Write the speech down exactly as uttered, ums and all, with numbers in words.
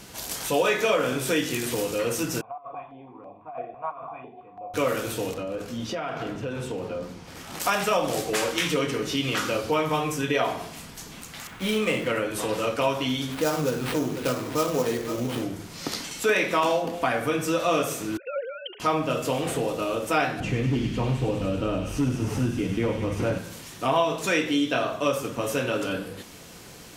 所谓个人税前所得，是指纳税义务人在纳税前的个人所得，以下简称所得。按照某国一九九七年的官方资料，依每个人所得高低，将人数等分为五组，最高百分之二十，他们的总所得占全体总所得的四十四点六 percent， 然后最低的二十 percent 的人，